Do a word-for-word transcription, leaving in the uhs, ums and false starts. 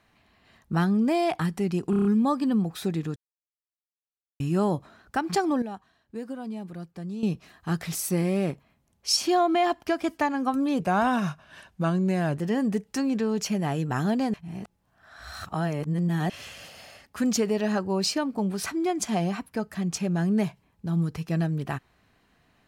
막내 아들이 울먹이는 목소리로 요 깜짝 놀라 왜 그러냐 물었더니 아 글쎄 시험에 합격했다는 겁니다. 막내 아들은 늦둥이로 제 나이 마흔에 어느 군 제대를 하고 시험 공부 삼 년 차에 합격한 제 막내 너무 대견합니다.